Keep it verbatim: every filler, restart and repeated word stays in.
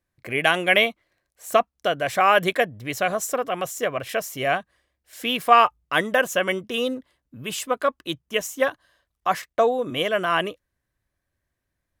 क्रीडाङ्गणे सप्तदशाधिकद्विसहस्रतमस्य वर्षस्य FIFA under seventeen विश्वकप् इत्यस्य अष्टौ मेलनानि